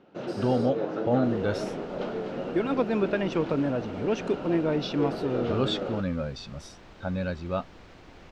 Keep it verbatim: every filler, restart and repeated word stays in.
どうもポンです。世の中全部種にしよう種ラジ、よろしくお願いします。よろしくお願いします。種ラジは